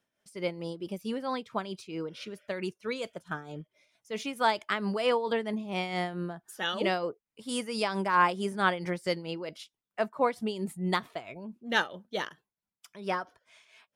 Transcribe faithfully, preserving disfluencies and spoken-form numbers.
interested in me because he was only twenty-two and she was thirty-three at the time. So she's like, I'm way older than him. So, you know, he's a young guy. He's not interested in me, which of course means nothing. No. Yeah. Yep.